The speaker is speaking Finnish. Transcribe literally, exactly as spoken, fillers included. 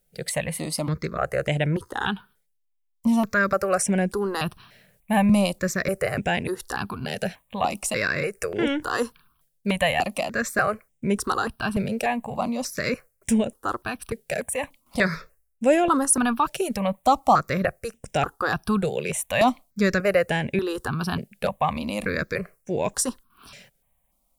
merkityksellisyys ja motivaatio tehdä mitään. Ja saattaa jopa tulla sellainen tunne, että mä en mene tässä eteenpäin yhtään, kun näitä likeseja ei tule. Mm. Tai mitä järkeä tässä on. Miksi mä laittaisin minkään kuvan, jos ei tuo tarpeeksi tykkäyksiä. Joo. Voi olla myös sellainen vakiintunut tapa tehdä pikkutarkkoja to-do-listoja, joita vedetään yli tämmöisen dopaminiryöpyn vuoksi.